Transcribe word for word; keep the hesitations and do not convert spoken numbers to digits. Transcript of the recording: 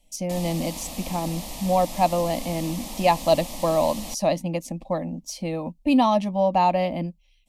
soon, and it's become more prevalent in the athletic world. So I think it's important to be knowledgeable about it and